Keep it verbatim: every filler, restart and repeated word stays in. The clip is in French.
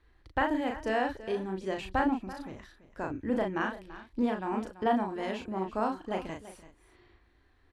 Pas de réacteur et il n'envisage pas d'en construire, comme le Danemark, l'Irlande, la Norvège ou encore la Grèce.